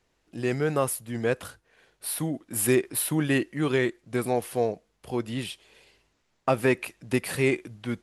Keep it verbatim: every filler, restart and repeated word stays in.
Les menaces du maître, sous, et- sous les hurées des enfants prodiges, avec des cris de